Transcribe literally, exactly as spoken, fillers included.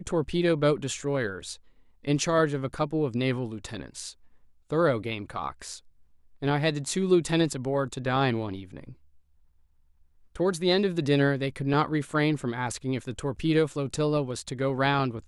torpedo boat destroyers, in charge of a couple of naval lieutenants, thorough gamecocks, and I had the two lieutenants aboard to dine one evening. Towards the end of the dinner, they could not refrain from asking if the torpedo flotilla was to go round with